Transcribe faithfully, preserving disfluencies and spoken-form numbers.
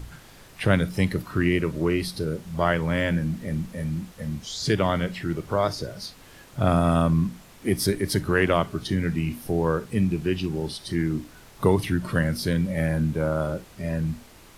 trying to think of creative ways to buy land and, and, and, and sit on it through the process. Um, it's a, it's a great opportunity for individuals to go through Cranston and, uh, and